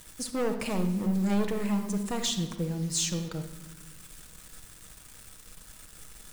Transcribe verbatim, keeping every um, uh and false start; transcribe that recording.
Miss Wall came and laid her hands affectionately on his shoulder.